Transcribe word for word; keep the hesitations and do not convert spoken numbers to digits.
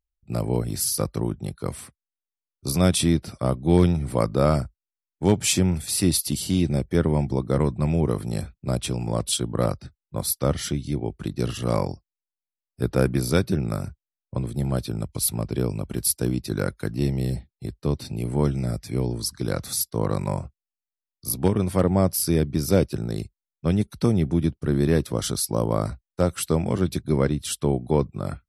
одного из сотрудников. «Значит, огонь, вода. В общем, все стихии на первом благородном уровне», — начал младший брат, но старший его придержал. «Это обязательно?» Он внимательно посмотрел на представителя Академии, и тот невольно отвел взгляд в сторону. «Сбор информации обязательный, но никто не будет проверять ваши слова, так что можете говорить что угодно»,